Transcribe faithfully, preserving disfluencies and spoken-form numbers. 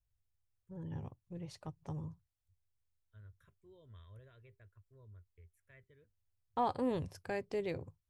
なんやろ、嬉しかったな。あの、カップウォーマー、俺があげたカップウォーマーって使えてる？あ、うん、使えてるよ。